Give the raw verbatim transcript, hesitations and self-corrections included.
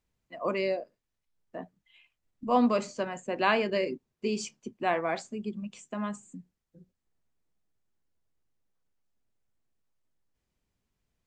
Oraya işte bomboşsa mesela ya da değişik tipler varsa girmek istemezsin.